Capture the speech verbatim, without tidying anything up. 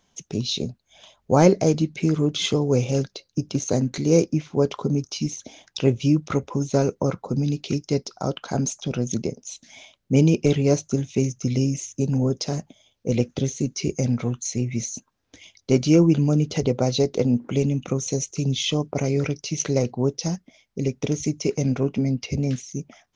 participation. While I D P roadshows were held, it is unclear if ward committees review proposal or communicated outcomes to residents. Many areas still face delays in water, electricity, and road service. The D A will monitor the budget and planning process to ensure priorities like water, electricity, and road maintenance